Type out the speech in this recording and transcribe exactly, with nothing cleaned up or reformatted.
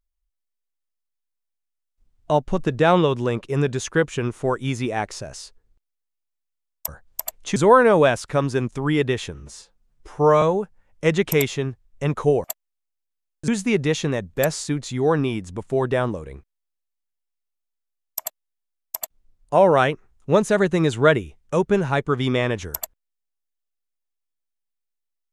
I'll put the download link in the description for easy access. Zorin O S comes in three editions: Pro, Education, and Core. Choose the edition that best suits your needs before downloading. Alright, once everything is ready, open Hyper-V Manager.